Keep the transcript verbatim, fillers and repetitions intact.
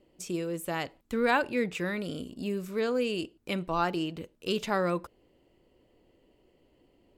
to you is that throughout your journey, you've really embodied H R O